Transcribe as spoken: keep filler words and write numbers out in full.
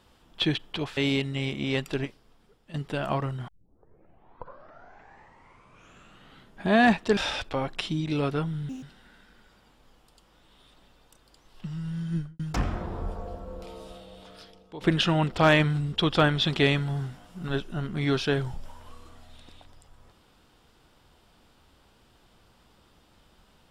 tuttugu og fegin í, í endur enda árunu. Þetta er bara kíla það. But finish on one time, two times in game um, U S A.